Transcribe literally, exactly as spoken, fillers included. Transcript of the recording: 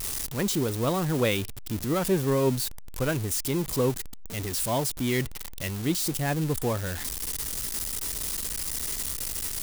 When she was well on her way, he threw off his robes, put on his skin cloak and his false beard, and reached the cabin before her.